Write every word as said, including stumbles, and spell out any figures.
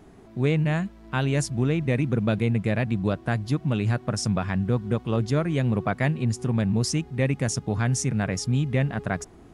Wena, alias bule dari berbagai negara dibuat takjub melihat persembahan Dok Dok Lojor yang merupakan instrumen musik dari Kasepuhan Sirna Resmi dan atraksi